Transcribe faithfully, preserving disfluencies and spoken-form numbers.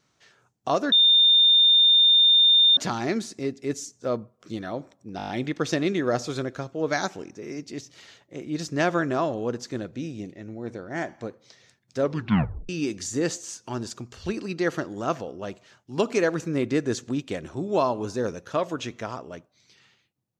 Other times it, it's uh, you know ninety percent indie wrestlers and a couple of athletes. It just it, you just never know what it's going to be and, and where they're at. But W W E exists on this completely different level. Like, look at everything they did this weekend. Who all was there? The coverage it got. Like,